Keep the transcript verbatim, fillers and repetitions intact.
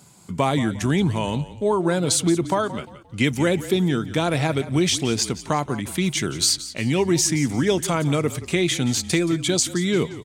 Buy your dream home or rent a sweet apartment. Give Redfin your gotta-have-it wish list of property features, and you'll receive real-time notifications tailored just for you.